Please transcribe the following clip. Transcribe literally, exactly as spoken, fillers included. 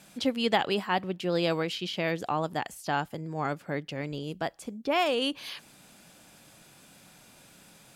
interview that we had with Julia where she shares all of that stuff and more of her journey. But today